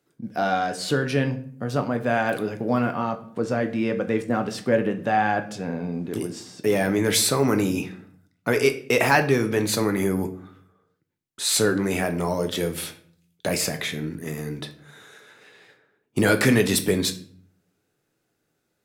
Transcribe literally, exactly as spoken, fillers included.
uh, surgeon or something like that. It was like one op was idea, but they've now discredited that, and it was yeah. I mean, there's so many. I mean, it it had to have been someone who certainly had knowledge of dissection, and you know, it couldn't have just been